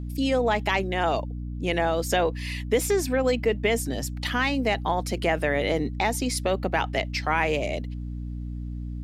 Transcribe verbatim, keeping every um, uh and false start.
feel like I know, you know, so this is really good business, tying that all together. And as he spoke about that triad,